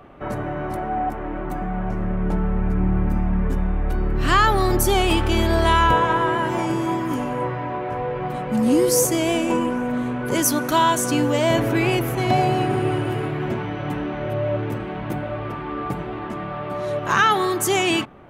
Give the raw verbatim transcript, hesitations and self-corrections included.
I won't take it lightly when you say this will cost you everything. I won't take